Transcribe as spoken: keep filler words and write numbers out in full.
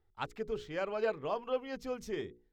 আজকে তো শেয়ার বাজার রমরমিয়ে চলছে।